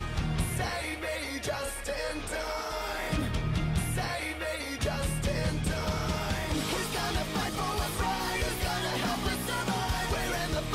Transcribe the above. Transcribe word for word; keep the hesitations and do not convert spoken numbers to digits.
Save me just in time. Save me just in time. Who's gonna fight for what's right? Who's gonna help us survive? We're in the